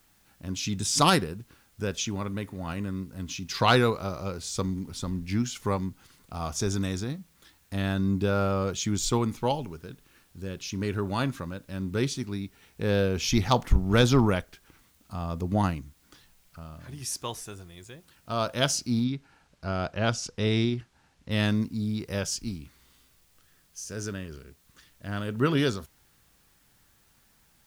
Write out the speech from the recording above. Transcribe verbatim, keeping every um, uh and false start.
And she decided that she wanted to make wine, and, and she tried a, a, some some juice from uh, Cesanese, and uh, she was so enthralled with it that she made her wine from it, and basically uh, she helped resurrect uh, the wine. Uh, How do you spell Cesanese? Uh, S E S A N E S E. Cesanese. And it really is a